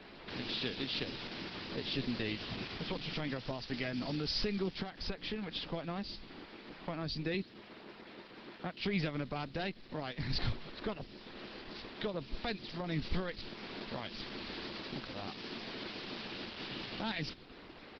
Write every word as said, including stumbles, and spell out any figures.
It should, it should. It should indeed. Let's watch the train go past again on the single track section, which is quite nice. Quite nice indeed. That tree's having a bad day. Right, it's got, it's got a it's got a fence running through it. Right, look at that. That is